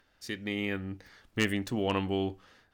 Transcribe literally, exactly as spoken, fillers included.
Sydney and moving to Warrnambool.